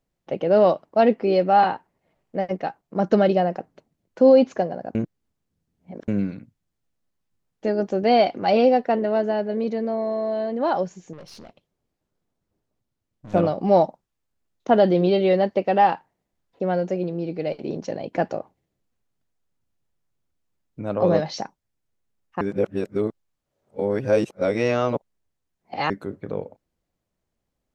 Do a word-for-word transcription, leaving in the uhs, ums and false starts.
たけど、悪く言えば、なんかまとまりがなかった。統一感がなかった。うん。ということで、まあ、映画館でわざわざ見るのはおすすめしない。その、もう、ただで見れるようになってから、暇の時に見るぐらいでいいんじゃないかとなるほど。思いました。はい。で、どう、おいはい、下げやの、はい。出てくるけど、